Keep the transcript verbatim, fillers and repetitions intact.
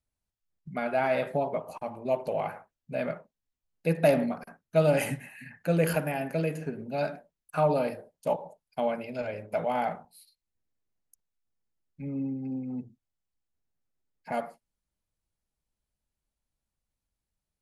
มาได้พวกแบบความรู้รอบตัวได้แบบได้เต็มอ่ะก็เลยก็เลยคะแนนก็เลยถึงก็เข้าเลยจบเอาอันนี้เลยแต่ว่าอืมครับ